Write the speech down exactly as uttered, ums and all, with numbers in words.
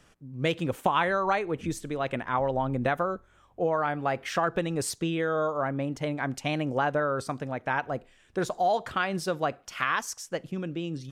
making a fire, right, which used to be like an hour-long endeavor, or I'm like sharpening a spear, or I'm maintaining, I'm tanning leather or something like that. Like there's all kinds of like tasks that human beings